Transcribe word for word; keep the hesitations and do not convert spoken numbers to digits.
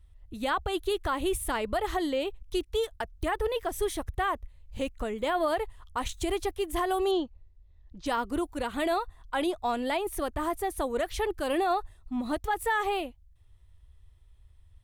यापैकी काही सायबर हल्ले किती अत्याधुनिक असू शकतात हे कळल्यावर आश्चर्यचकित झालो मी. जागरूक राहणं आणि ऑनलाइन स्वतःचं संरक्षण करणं महत्त्वाचं आहे.